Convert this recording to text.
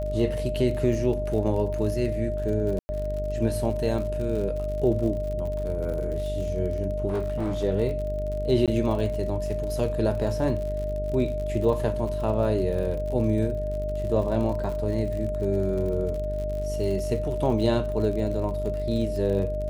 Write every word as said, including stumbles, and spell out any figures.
J'ai pris quelques jours pour me reposer vu que je me sentais un peu au bout. Donc euh, je, je ne pouvais plus gérer et j'ai dû m'arrêter. Donc c'est pour ça que la personne, oui, tu dois faire ton travail euh, au mieux. Tu dois vraiment cartonner vu que c'est, c'est pour ton bien, pour le bien de l'entreprise. Euh,